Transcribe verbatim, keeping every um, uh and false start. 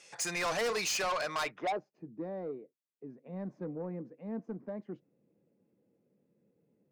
It's the Neil Haley Show, and my guest today is Anson Williams. Anson, thanks for